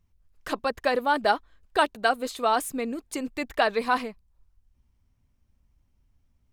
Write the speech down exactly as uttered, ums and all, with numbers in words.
ਖਪਤਕਰਵਾਂ ਦਾ ਘਟਦਾ ਵਿਸ਼ਵਾਸ ਮੈਨੂੰ ਚਿੰਤਤ ਕਰ ਰਿਹਾ ਹੈ।